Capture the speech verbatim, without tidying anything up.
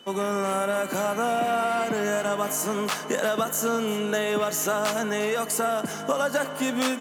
Bugünlere kadar yere batsın, yere batsın. Ne varsa ne yoksa olacak gibi.